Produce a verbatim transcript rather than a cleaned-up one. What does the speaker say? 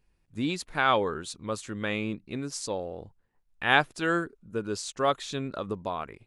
These powers must remain in the soul after the destruction of the body.